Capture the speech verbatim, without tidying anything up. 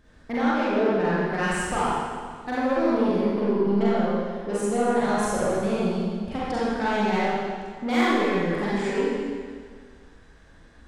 And on they rode around a grass spot, and the little maiden, who, we know, was no one else but old Nanny, kept on crying out, "Now we're in the country."